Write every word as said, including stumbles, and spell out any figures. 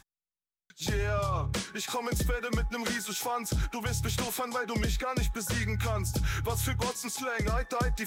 Yeah, ich komm ins Felde mit nem Riesenschwanz. Du wirst mich doof an, weil du mich gar nicht besiegen kannst. Was für Gotzenslang, Alter, halt die